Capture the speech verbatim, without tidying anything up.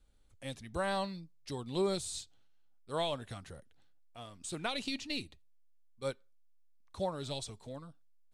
Anthony Brown, Jordan Lewis, they're all under contract. Um, so not a huge need, but corner is also corner.